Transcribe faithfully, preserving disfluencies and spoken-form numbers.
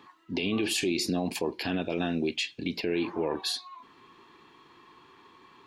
The industry is known for Kannada language literary works.